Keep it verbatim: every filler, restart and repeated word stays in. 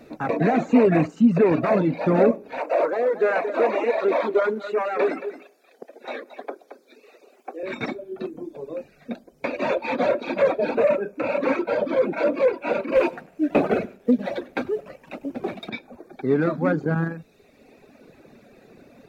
à placer le ciseau dans l'étau près de la fenêtre qui donne sur la rue. Et le voisin